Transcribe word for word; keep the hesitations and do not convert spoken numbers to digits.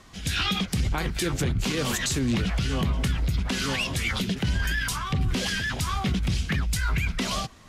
I give a gift to you.